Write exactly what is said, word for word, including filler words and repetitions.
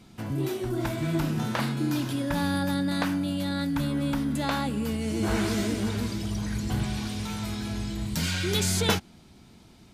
nikilala nani anilindaye.